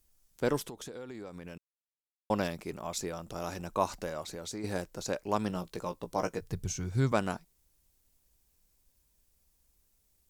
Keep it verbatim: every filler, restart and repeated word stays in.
Perustuuko se öljyäminen moneenkin asiaan tai lähinnä kahteen asiaan? Siihen, että se laminaatti kautta parketti pysyy hyvänä